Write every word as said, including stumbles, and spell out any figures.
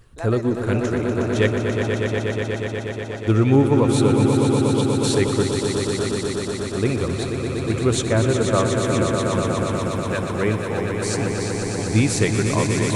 Telugu country objected the removal of certain sacred lingams which were scattered about that the rainfall would cease. These sacred objects